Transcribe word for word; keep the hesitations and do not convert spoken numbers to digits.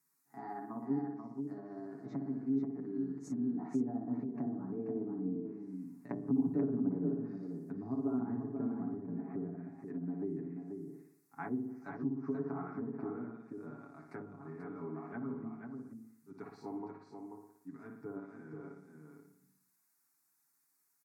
موجود بشكل كبير في السنين الأخيرة. ده هيتكلم عليه يعني في مختلف المجالات. النهارده أنا عايز أتكلم عن الناحية المالية. عايز أشوف شوية علامات كده أتكلم عليها. لو العلامة العلامة دي بتحصل لك يبقى أنت